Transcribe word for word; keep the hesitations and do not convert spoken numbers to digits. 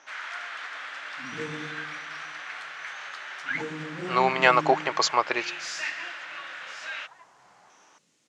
Ну, у меня на кухне посмотреть.